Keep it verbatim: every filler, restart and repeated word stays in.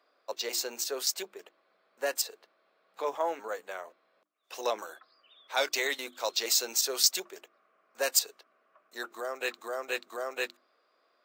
Oh, Jason's so stupid. That's it. Go home right now. Plumber. How dare you call Jason so stupid? That's it. You're grounded, grounded, grounded.